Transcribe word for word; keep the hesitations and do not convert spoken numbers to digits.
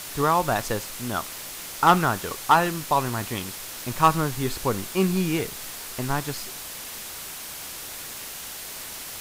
Through all that says, no, I'm not a joke. I'm following my dreams. And Cosmo is here supporting me. And he is. And I just...